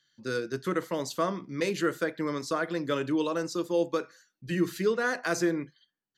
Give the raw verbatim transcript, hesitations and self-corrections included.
the, the Tour de France Femmes, major effect in women's cycling, going to do a lot and so forth. But do you feel that? As in,